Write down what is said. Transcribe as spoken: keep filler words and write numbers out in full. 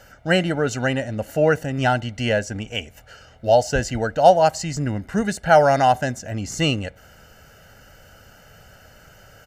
Randy Arozarena in the fourth, and Yandy Diaz in the eighth. Wall says he worked all offseason to improve his power on offense, and he's seeing it.